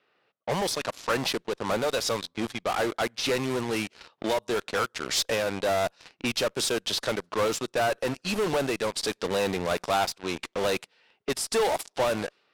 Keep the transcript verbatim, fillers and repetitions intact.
almost like a friendship with them. I know that sounds goofy, but I, I genuinely love their characters, and uh, each episode just kind of grows with that. And even when they don't stick the landing, like last week, like it's still a fun